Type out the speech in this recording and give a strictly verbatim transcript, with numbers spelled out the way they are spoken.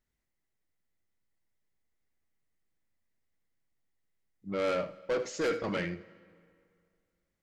É, pode ser também.